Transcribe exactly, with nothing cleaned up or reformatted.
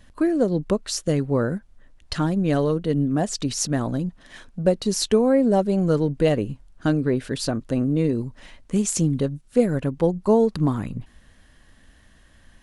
Queer little books they were, time-yellowed and musty-smelling, but to story-loving little Betty, hungry for something new, they seemed a veritable gold mine.